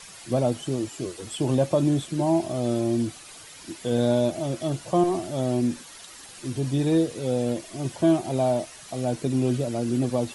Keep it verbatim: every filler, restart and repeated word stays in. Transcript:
Voilà, sur, sur, sur l'épanouissement, euh, euh, un, un frein, euh, je dirais, euh, un frein à la, à la technologie, à l'innovation.